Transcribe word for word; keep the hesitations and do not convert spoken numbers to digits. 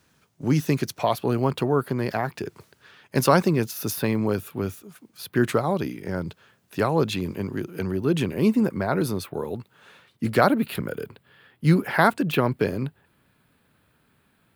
we think it's possible. They went to work and they acted. And so I think it's the same with, with spirituality and theology and, and, re, and religion. Anything that matters in this world, you got to be committed. You have to jump in